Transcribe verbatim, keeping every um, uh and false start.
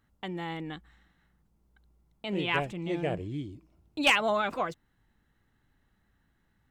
And then in well, the you afternoon... Got, you got to eat. Yeah, well, of course.